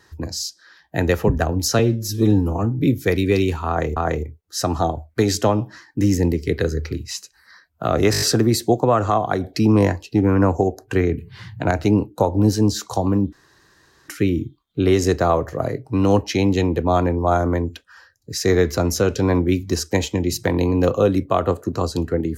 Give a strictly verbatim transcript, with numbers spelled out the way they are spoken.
And therefore, downsides will not be very, very high, high somehow, based on these indicators at least. Uh, yesterday, we spoke about how I T may actually be in a hope trade. And I think Cognizant's commentary lays it out, right? No change in demand environment. They say that it's uncertain and weak discretionary spending in the early part of two thousand twenty-four.